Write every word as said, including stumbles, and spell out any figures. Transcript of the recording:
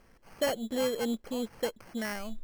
Set blue in pool six now.